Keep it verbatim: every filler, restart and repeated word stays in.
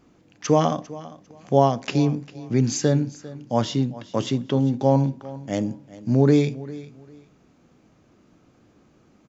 Chua Phua Kim Vincent Hoisington and Murray